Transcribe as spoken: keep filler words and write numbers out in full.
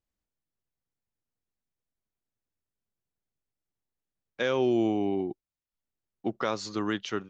É o, o caso do Richard